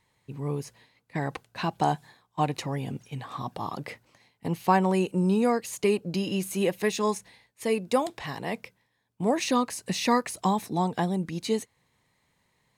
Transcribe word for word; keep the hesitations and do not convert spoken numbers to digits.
Rose Kappa Auditorium in Hauppauge. And finally, New York State D E C officials say don't panic. More sharks, sharks off Long Island beaches.